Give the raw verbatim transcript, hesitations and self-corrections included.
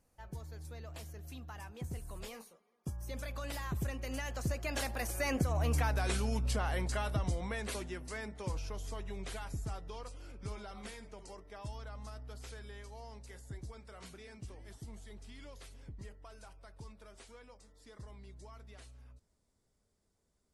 La voz del suelo es el fin, para mí es el comienzo. Siempre con la frente en alto, sé quién represento. En cada lucha, en cada momento y evento, yo soy un cazador, lo lamento, porque ahora mato a ese león que se encuentra hambriento. Es un cien kilos, mi espalda está contra el suelo, cierro mi guardia.